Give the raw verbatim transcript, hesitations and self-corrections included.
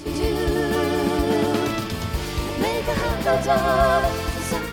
to make a heart go dull.